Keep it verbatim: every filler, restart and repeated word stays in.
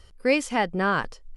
Grace had not.